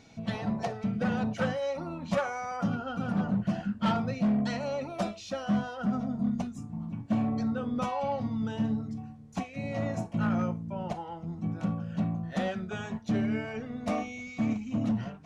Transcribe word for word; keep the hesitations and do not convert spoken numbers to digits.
And in the treasure are the actions. In the moment, tears are formed, and the journey